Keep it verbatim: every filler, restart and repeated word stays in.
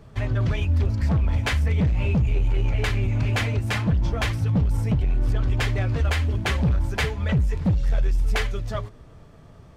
And the rate was coming. Say hey, hey, hey, hey, hey, hey, hey. It's on the drugs, so we're seeking. Jumping in that little football. So no Mexico cut his tears on top.